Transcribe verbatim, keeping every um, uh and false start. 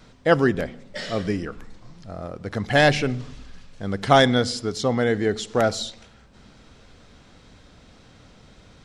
every day of the year. Uh, the compassion and the kindness that so many of you express